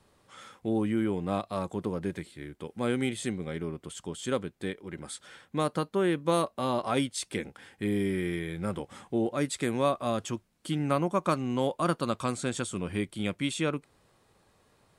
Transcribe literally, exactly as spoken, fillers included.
いうようなことが出てきていると、まあ、読売新聞がいろいろとこう調べております。まあ、例えば愛知県、えー、など愛知県は直近なのかかんの新たな感染者数の平均や ピーシーアール